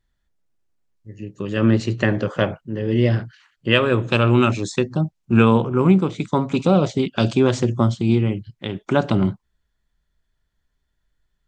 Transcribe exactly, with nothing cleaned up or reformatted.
Qué rico, ya me hiciste antojar. Debería, ya voy a buscar alguna receta. Lo, lo único sí complicado sí, aquí va a ser conseguir el, el plátano.